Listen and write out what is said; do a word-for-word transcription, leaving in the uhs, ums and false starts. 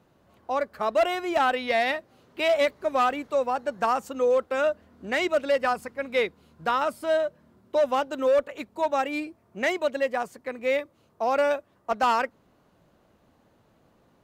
और खबर यह भी आ रही है कि एक वारी तो वध दस नोट नहीं बदले जा सकणगे, दस तो वध नोट इक्को वारी नहीं बदले जा सकणगे। और आधार